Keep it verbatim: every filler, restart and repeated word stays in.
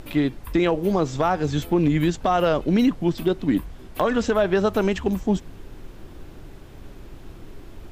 que tem algumas vagas disponíveis para um mini curso gratuito, onde você vai ver exatamente como funciona